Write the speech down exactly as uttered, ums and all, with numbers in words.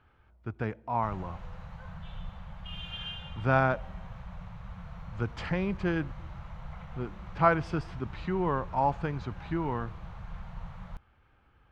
that they are loved. That the tainted, the, Titus says to the pure, all things are pure.